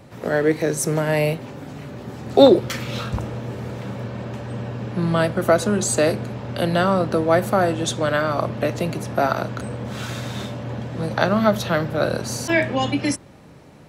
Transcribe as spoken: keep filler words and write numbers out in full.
or because my oh my professor is sick, and now the Wi-Fi just went out, but I think it's back. Like, I don't have time for this. Well, because